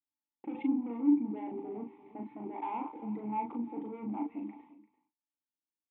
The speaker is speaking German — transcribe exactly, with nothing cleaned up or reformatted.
Verschiedene Routen werden benutzt, was von der Art und der Herkunft der Drogen abhängt.